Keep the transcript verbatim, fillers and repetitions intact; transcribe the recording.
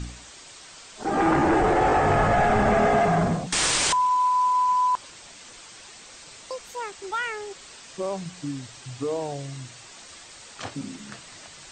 Something's down. Something's down.